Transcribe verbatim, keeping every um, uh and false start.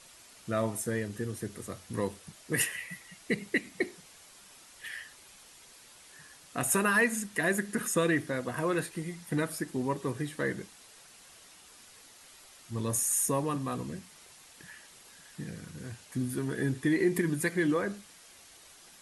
لا هو بس هي ميتين وستة صح، برافو. اصل انا عايزك عايزك تخسري، فبحاول اشككك في نفسك وبرضه مفيش فايده. ملصمه المعلومات. يا- انت انت انت اللي بتذاكري الوقت.